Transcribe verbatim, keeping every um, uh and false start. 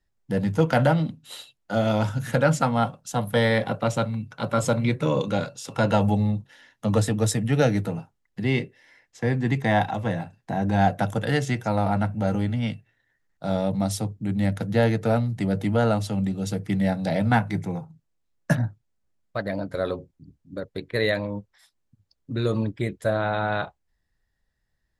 Dan itu kadang eh, kadang sama sampai atasan atasan gitu gak suka gabung ngegosip-gosip juga gitu loh. Jadi saya jadi kayak apa ya, tak agak takut aja sih kalau anak baru ini eh, masuk dunia kerja gitu kan tiba-tiba langsung digosipin yang nggak enak gitu loh. Pak, jangan terlalu berpikir yang belum kita